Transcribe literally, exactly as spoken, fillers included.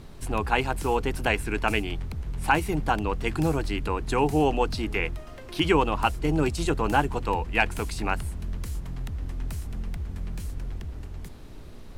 の開発をお手伝いするために最先端のテクノロジーと情報を用いて企業の発展の一助となることを約束します。